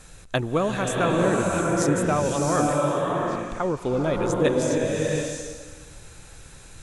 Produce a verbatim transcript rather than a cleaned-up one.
And well hast thou merited them, since thou unarmed, so powerful a knight as this.